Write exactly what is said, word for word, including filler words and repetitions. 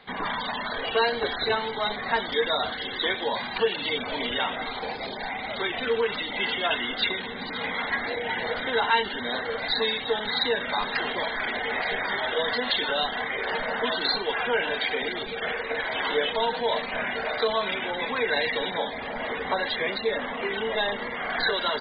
三个相关判决的结果认定不一样，所以这个问题必须要厘清。这个案子呢，追踪宪法诉讼，我争取的不只是我个人的权益，也包括中华民国未来总统他的权限不应该受到